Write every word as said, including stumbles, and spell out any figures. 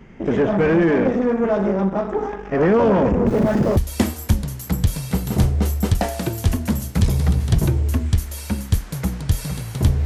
Qu'est-ce que j'espère dire? Je vais vous la dire en patois. Eh bien, oh.